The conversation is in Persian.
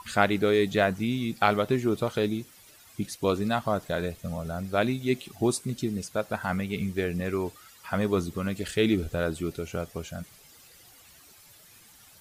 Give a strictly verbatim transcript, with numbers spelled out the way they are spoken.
خریدای جدید، البته ژوتا خیلی فیکس بازی نخواهد کرد احتمالاً، ولی یک حسنی که نسبت به همه این ورنر و همه بازیکنایی که خیلی بهتر از ژوتا شاید باشن